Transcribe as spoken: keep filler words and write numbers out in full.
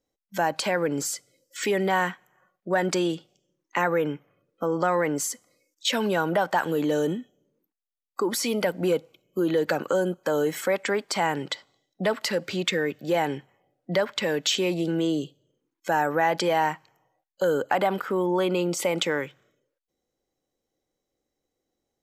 và Terence, Fiona, Wendy, Aaron và Lawrence trong nhóm đào tạo người lớn. Cũng xin đặc biệt gửi lời cảm ơn tới Frederick Tant, doctor Peter Yan, doctor Chia Ying Mi và Radia ở Adam Khul Learning Center.